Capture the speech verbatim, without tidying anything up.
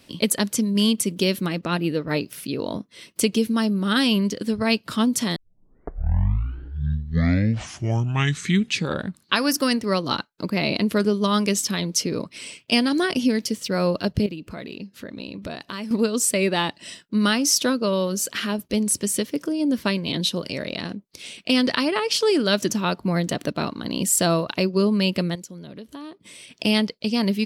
It's up to me to give my body the right fuel, to give my mind the right content. Well, for my future. I was going through a lot, okay? And for the longest time too. And I'm not here to throw a pity party for me, but I will say that my struggles have been specifically in the financial area. And I'd actually love to talk more in depth about money. So I will make a mental note of that. And again, if you